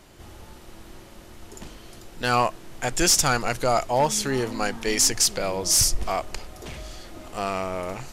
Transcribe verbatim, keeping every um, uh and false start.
Now, at this time, I've got all three of my basic spells up. Uh,